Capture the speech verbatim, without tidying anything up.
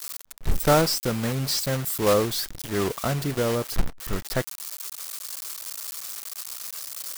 Thus, the main stem flows through undeveloped protected